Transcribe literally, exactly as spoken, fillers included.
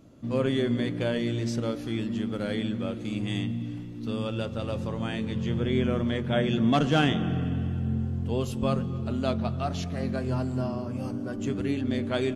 और ये मिकाईल, इसराफील, जिब्राइल बाकी हैं। तो अल्लाह ताला फरमाएंगे जिब्रील और मिकाईल मर जाएं तो उस पर अल्लाह का अर्श कहेगा या अल्लाह या अल्लाह, जिब्रील मिकाईल